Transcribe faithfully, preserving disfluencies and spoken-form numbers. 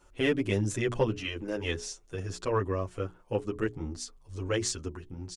Here begins the apology of Nennius, the historiographer of the Britons, of the race of the Britons,